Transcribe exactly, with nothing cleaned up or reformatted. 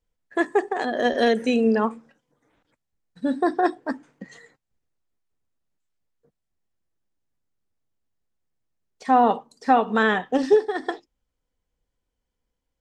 เออเออเออจริงเนาะชอบชอบมาก